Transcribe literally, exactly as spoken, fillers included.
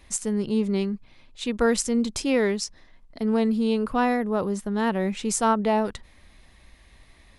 In the evening, she burst into tears, and when he inquired what was the matter, she sobbed out,